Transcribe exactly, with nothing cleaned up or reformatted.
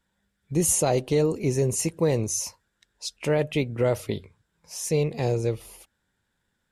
This cycle is in sequence stratigraphy, seen as a